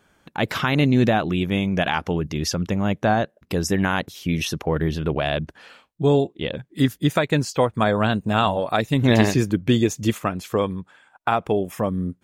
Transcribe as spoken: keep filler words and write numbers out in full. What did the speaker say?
I kind of knew that leaving that Apple would do something like that because they're not huge supporters of the web. Well, yeah. if if I can start my rant now, I think this is the biggest difference from Apple from